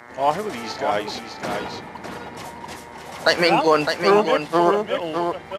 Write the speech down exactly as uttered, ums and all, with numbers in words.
Oh, who are these guys? These guys. Tại mình buồn, tại mình buồn.